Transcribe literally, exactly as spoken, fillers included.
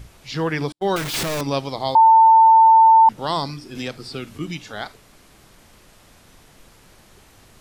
Geordie LaForge fell in love with a Holly Brahms in the episode Booby Trap.